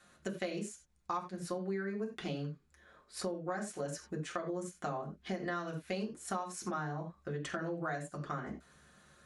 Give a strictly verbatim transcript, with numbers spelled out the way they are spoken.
The face, often so weary with pain, so restless with troublous thought, had now the faint, soft smile of eternal rest upon it.